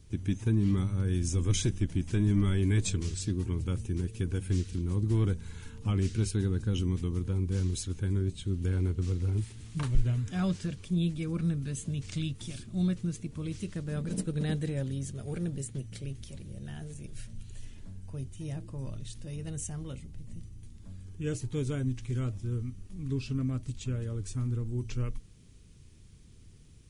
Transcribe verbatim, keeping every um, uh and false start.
pitanjima, a i završiti pitanjima i nećemo sigurno dati neke definitivne odgovore, ali pre svega da kažemo dobar dan Dejanu Sretenoviću. Dejane, dobar dan. Dobar dan. Autor knjige Urnebesni kliker, umetnost i politika beogradskog nadrealizma. Urnebesni kliker je naziv koji ti jako voliš. To je jedan asamblaž u pitanju. Jeste, to je zajednički rad Dušana Matića i Aleksandra Vuča.